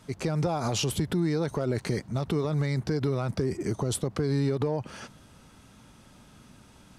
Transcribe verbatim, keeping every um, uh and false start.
e che andrà a sostituire quelle che naturalmente durante questo periodo